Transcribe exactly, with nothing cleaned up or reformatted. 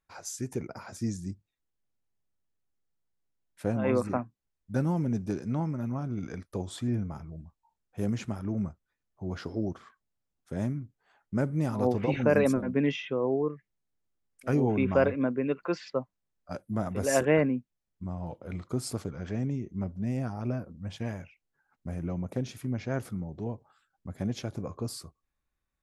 حسيت الاحاسيس دي. فاهم ايوه قصدي؟ فاهم. ده نوع من الد... نوع من انواع ال- التوصيل المعلومه. هي مش معلومه، هو شعور. فاهم؟ مبني على هو في تضامن فرق ما انسان. بين الشعور ايوه وفي والمعلومه. فرق ما بين القصة ما في بس الأغاني. ما هو القصه في الاغاني مبنيه على مشاعر. ما هي لو ما كانش في مشاعر في الموضوع ما كانتش هتبقى قصه.